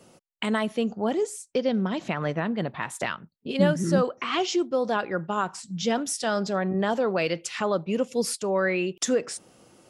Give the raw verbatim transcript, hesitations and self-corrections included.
And I think, what is it in my family that I'm going to pass down? You know, mm-hmm. so as you build out your box, gemstones are another way to tell a beautiful story, to explore